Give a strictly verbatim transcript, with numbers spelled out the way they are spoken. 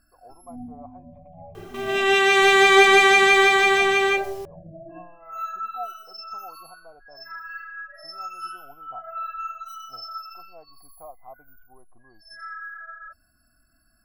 어루만져야 할 책임이 있습니다. 그리고 에디터가 어제 한 말에 따르면 중요한 얘기들 오늘 다 나옵니다. 네, 그것은 알기 싫다 사백이십오 회 금요일 순서.